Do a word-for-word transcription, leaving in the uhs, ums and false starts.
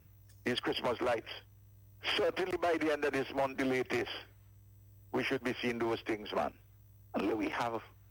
these Christmas lights. Certainly by the end of this month, the latest, we should be seeing those things, man. And we have